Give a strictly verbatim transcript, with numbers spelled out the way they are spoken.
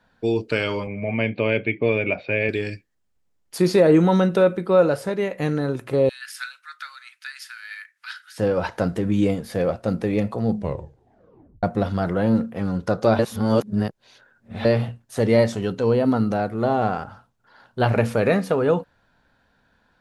guste o en un momento épico de la serie. Sí, sí, hay un momento épico de la serie en el que sale el protagonista y se ve, se ve bastante bien, se ve bastante bien como para plasmarlo en, en un tatuaje. No, ne- eh, sería eso, yo te voy a mandar la, la referencia, voy a